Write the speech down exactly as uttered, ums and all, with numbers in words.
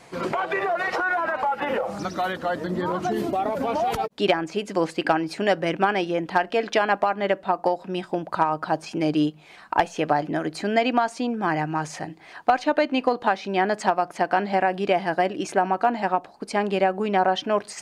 Կիրանցից ոստիկանությունը բերման է ենթարկել ճանապարհները փակող մի խումբ քաղաքացիների, այս եւ այլ նորությունների մասին մանրամասն։ Վարչապետ Նիկոլ Փաշինյանը ցավակցական հեռագիր է հղել իսլամական հեղափոխության գերագույն առաջնորդ